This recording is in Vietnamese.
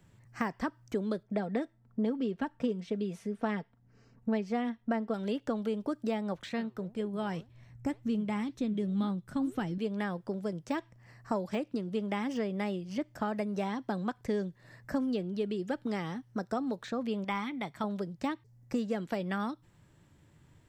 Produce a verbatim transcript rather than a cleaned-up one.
hạ thấp chuẩn mực đạo đức, nếu bị phát hiện sẽ bị xử phạt. Ngoài ra, Ban Quản lý Công viên Quốc gia Ngọc Sơn cũng kêu gọi các viên đá trên đường mòn không phải viên nào cũng vững chắc. Hầu hết những viên đá rời này rất khó đánh giá bằng mắt thường, không những dễ bị vấp ngã mà có một số viên đá đã không vững chắc khi dẫm phải nó.